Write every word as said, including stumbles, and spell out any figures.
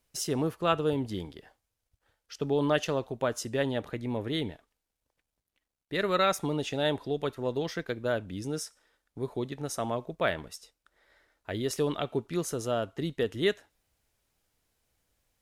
Все мы вкладываем деньги. Чтобы он начал окупать себя, необходимо время. Первый раз мы начинаем хлопать в ладоши, когда бизнес выходит на самоокупаемость. А если он окупился за три-пять лет,